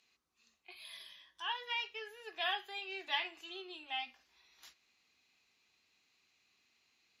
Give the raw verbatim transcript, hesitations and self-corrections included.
I was like, is this girl saying he's done cleaning? Like,